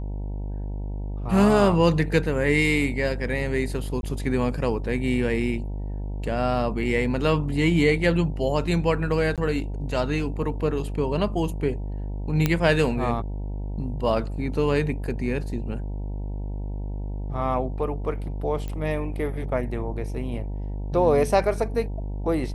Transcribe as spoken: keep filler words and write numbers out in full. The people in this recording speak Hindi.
हाँ हाँ। बहुत दिक्कत है भाई, क्या करें भाई, सब सोच सोच के दिमाग खराब होता है कि भाई क्या। भाई यही मतलब यही है कि अब जो बहुत ही इंपॉर्टेंट होगा या थोड़ा ज्यादा ही ऊपर ऊपर उस पे होगा ना पोस्ट पे, उन्हीं के फायदे होंगे। हाँ बाकी तो भाई दिक्कत ही है हर चीज में। हाँ, ऊपर ऊपर की पोस्ट में उनके भी फायदे हो गए, सही है। तो हम्म। ऐसा कर सकते, कोई